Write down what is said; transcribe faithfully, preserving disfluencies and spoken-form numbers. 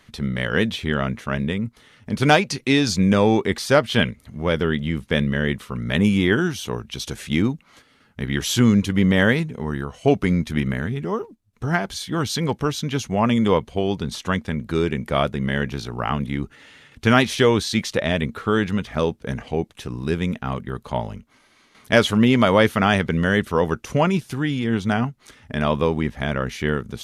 to marriage here on Trending, and tonight is no exception. Whether you've been married for many years or just a few, maybe you're soon to be married, or you're hoping to be married, or perhaps you're a single person just wanting to uphold and strengthen good and godly marriages around you. Tonight's show seeks to add encouragement, help, and hope to living out your calling. As for me, my wife and I have been married for over twenty-three years now, and although we've had our share of the